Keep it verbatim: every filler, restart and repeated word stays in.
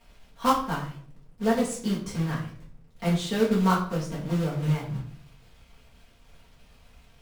Hawkeye, let us eat tonight, and show the Maquas that we are men.